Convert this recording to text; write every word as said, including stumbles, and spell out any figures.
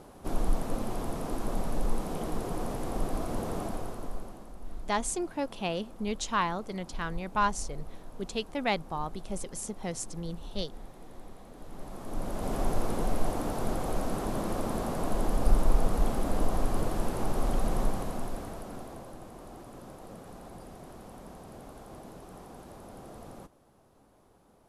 Thus in croquet, no child in a town near Boston would take the red ball because it was supposed to mean hate.